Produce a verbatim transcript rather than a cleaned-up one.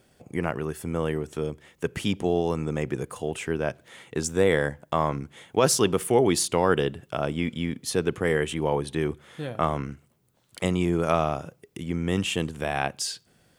You're not really familiar with the, the people and the, maybe the culture that is there. Um, Wesley, before we started, uh, you, you said the prayer as you always do. Yeah. Um, and you uh, you mentioned that